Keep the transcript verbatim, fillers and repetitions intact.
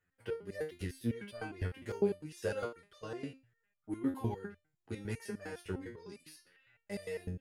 to, we have to get studio time. We have to go in. We set up. We play. We record. We mix and master. We release. And